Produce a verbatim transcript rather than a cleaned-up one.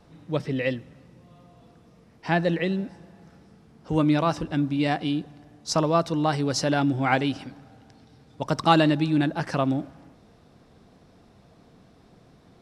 وفي العلم. هذا العلم هو ميراث الأنبياء صلوات الله وسلامه عليهم، وقد قال نبينا الأكرم